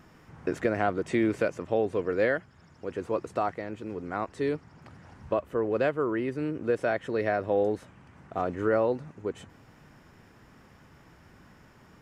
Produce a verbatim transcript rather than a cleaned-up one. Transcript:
It's going to have the two sets of holes over there, which is what the stock engine would mount to. But for whatever reason, this actually had holes uh, drilled, which